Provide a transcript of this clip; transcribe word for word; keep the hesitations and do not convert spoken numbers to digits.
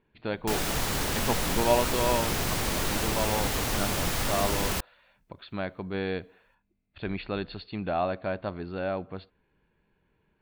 to jako, jako fungovalo to, fungovalo, to nějak stálo, pak jsme jakoby přemýšleli, co s tím dál, jaká je ta vize a úplně